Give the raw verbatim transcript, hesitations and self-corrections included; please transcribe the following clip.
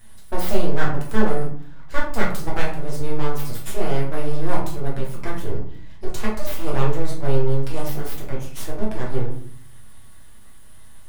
and fearing that would follow, hopped up to the back of his new master's chair where he thought he would be forgotten, and tucked his head under his wing in case Mister Bridget should look at him.